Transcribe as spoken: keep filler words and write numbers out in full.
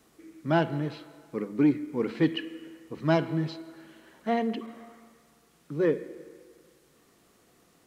madness, or a brief, or a fit of madness, and the